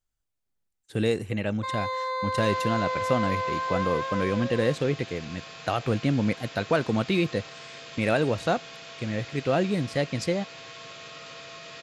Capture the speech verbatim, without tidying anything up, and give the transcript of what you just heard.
Suele generar mucha, mucha adicción a la persona, ¿viste? Y cuando, cuando yo me enteré de eso, ¿viste? Que me estaba todo el tiempo, mi- tal cual, como a ti, ¿viste? Miraba el WhatsApp, que me había escrito alguien, sea quien sea,